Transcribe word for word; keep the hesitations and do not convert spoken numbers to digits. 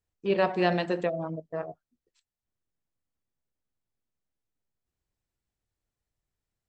y rápidamente te van a meter.